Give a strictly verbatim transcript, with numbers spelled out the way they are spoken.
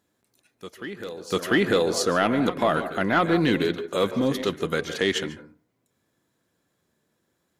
The three hills, the three hills surrounding the park are now denuded of most of the vegetation.